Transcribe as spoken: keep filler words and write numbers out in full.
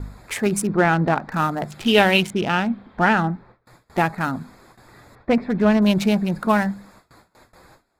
tracy brown dot com. That's T R A C I Brown dot com. Thanks for joining me in Champions Corner.